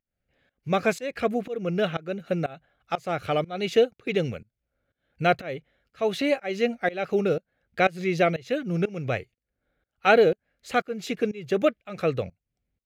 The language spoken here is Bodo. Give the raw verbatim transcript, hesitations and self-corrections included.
माखासे खाबुफोर मोन्नो हागोन होन्ना आसा खालामनानैसो फैदोंमोन, नाथाय खावसे आइजें-आइलाखौनो गाज्रि जानायसो नुनो मोनबाय आरो साखोन-सिखोननि जोबोद आंखाल दं।